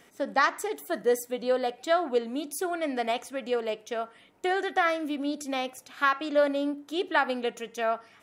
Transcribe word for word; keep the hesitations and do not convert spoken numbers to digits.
So that's it for this video lecture. We'll meet soon in the next video lecture. Till the time we meet next, happy learning, keep loving literature,